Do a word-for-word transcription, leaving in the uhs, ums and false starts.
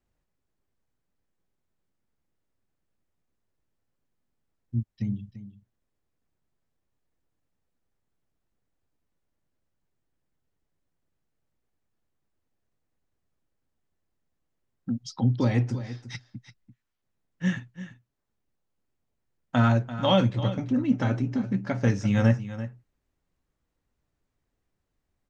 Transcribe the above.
Entendi, entendi. Completo. Ah, olha, que para complementar, tem que ter um cafezinho, né?